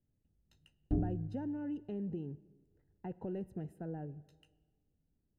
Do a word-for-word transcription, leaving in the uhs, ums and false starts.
By January ending, I collect my salary.